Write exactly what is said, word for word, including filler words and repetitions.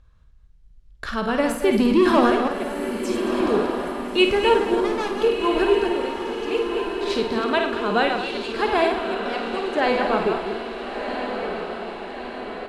খাবার আসতে দেরি হয় যেহেতু এটা তার গুণমানকে প্রভাবিত করে সেটা আমার খাবার তালিকাটায় একদম জায়গা পাবে।